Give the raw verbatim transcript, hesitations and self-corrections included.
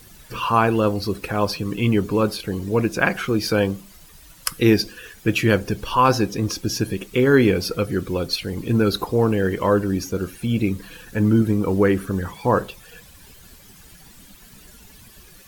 high levels of calcium in your bloodstream. What it's actually saying is that you have deposits in specific areas of your bloodstream, in those coronary arteries that are feeding and moving away from your heart.